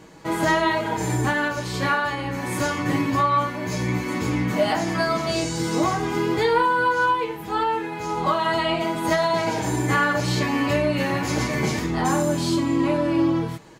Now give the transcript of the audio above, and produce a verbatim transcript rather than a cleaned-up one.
Said I was shy of something more, and no need to wonder you're far away. Said I wish I knew you, I wish I knew you.